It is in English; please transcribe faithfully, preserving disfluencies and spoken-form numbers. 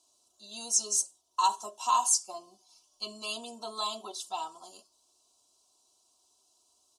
uses Athapascan in naming the language family.